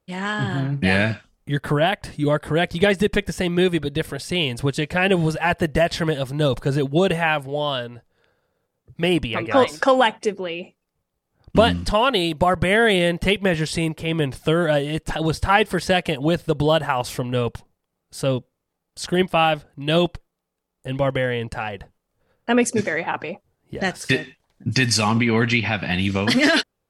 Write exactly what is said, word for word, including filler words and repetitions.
Yeah. Mm-hmm. Yeah. You're correct. You are correct. You guys did pick the same movie, but different scenes, which it kind of was at the detriment of Nope, because it would have won, maybe, I guess. Co- collectively. But mm. Tawny, Barbarian, tape measure scene came in third. Uh, it t- was tied for second with the Bloodhouse from Nope. So Scream five, Nope, and Barbarian tied. That makes me very happy. Yes. That's good. Did, did Zombie Orgy have any votes?